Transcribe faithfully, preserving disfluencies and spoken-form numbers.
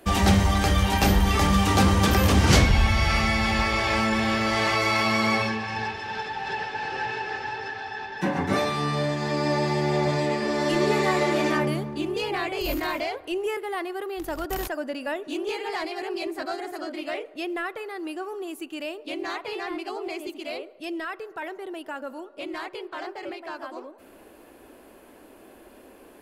இந்தியர்கள் அனைவரும் என் சகோதர சகோதரிகள் இந்தியர்கள் அனைவரும் என் சகோதர சகோதரிகள் என் நாட்டை நான் மிகவும் நேசிக்கிறேன் என் நாட்டை நான் மிகவும் நேசிக்கிறேன் என் நாட்டின் பழம்பெருமைக்காகவும் என் நாட்டின் பழம்பெருமைக்காகவும்